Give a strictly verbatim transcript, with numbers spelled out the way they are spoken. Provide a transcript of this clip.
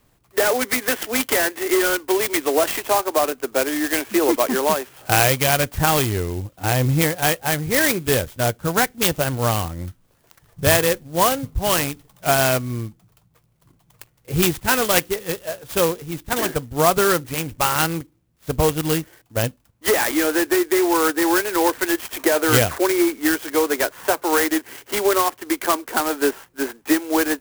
That would be this weekend. You know, believe me, the less you talk about it, the better you're going to feel about your life. I got to tell you, I'm hear I, I'm hearing this. Now, correct me if I'm wrong, that at one point, um, he's kind of like, uh, so he's kind of like the brother of James Bond, supposedly, right? Yeah, you know, they they, they were they were in an orphanage together. Yeah. twenty-eight years ago, they got separated. He went off to become kind of this, this dim-witted